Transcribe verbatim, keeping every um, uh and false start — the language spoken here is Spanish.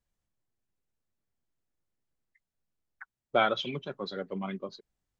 Claro, son muchas cosas que tomar en consideración.